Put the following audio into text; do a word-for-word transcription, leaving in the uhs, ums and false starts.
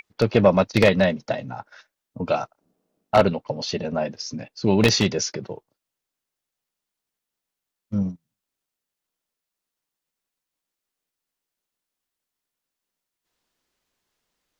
とけば間違いないみたいなのがあるのかもしれないですね。すごい嬉しいですけど。うん。